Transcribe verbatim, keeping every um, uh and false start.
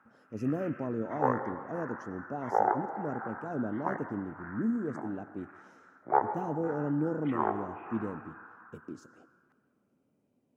Ja se näin paljon aiheutti ajatuksia mun päässä, että nyt kun mä rupean käymään näitäkin niin kuin lyhyesti läpi, niin tää voi olla normaalia pidempi episodi.